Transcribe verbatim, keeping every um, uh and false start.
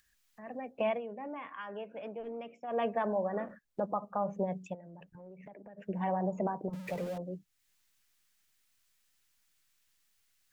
Sir मैं कह रही हूँ ना, मैं आगे से जो नेक्स्ट वाला एग्जाम होगा ना, मैं पक्का उसमें अच्छे नंबर लाऊंगी सर। बस घर वालों से बात मत करिए अभी।